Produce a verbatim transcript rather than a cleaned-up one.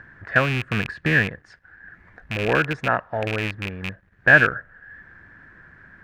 I'm telling you from experience, more does not always mean better.